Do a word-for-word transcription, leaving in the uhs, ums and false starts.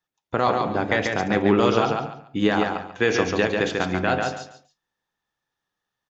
Prop d'aquesta nebulosa hi ha tres objectes candidats.